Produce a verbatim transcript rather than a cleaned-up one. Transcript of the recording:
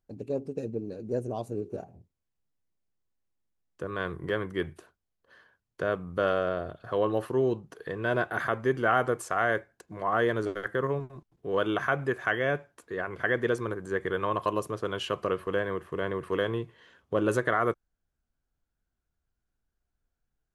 انت كده بتتعب الجهاز العصبي بتاعك. تمام، جامد جدا. طب آه، هو المفروض ان انا احدد لي عدد ساعات معين اذاكرهم، ولا احدد حاجات، يعني الحاجات دي لازم أنا تتذاكر ان هو انا اخلص مثلا الشابتر الفلاني والفلاني والفلاني، ولا اذاكر عدد